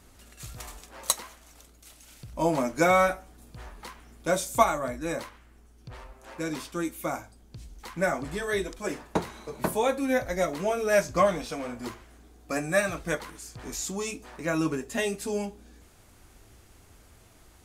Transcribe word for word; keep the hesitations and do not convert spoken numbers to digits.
Oh my God. That's fire right there. That is straight fire. Now, we get ready to plate. But before I do that, I got one last garnish I want to do. Banana peppers. They're sweet. They got a little bit of tang to them.